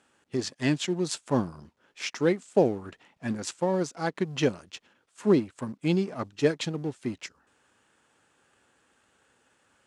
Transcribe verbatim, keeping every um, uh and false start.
His answer was firm, straightforward, and as far as I could judge, free from any objectionable feature.